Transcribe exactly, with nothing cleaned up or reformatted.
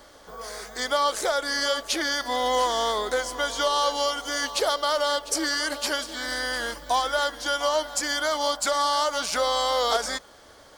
این آخری یکی بود اسمشو آوردی کمرم تیر کشید عالم جلوم تیره و تار شد.